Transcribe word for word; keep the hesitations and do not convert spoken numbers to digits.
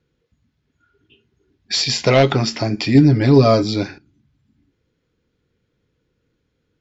сестра константина меладзе